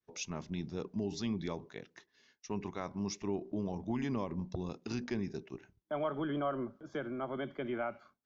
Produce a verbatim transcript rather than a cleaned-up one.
na Avenida Mouzinho de Albuquerque. João Trocado mostrou um orgulho enorme pela recandidatura. É um orgulho enorme ser novamente candidato